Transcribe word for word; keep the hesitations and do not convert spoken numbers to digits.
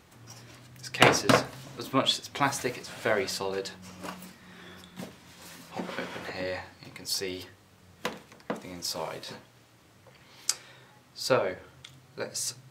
This case is, as much as it's plastic, it's very solid. Pop it open here, you can see everything inside. So let's